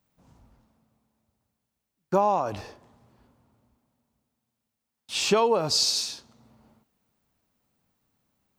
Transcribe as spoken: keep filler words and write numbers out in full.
God, show us